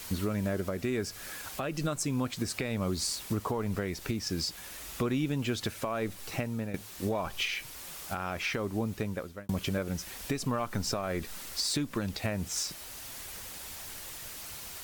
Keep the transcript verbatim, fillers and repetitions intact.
was running out of ideas. I did not see much of this game. I was recording various pieces, but even just a five, ten minute watch uh, showed one thing that was very much in evidence. This Moroccan side, super intense,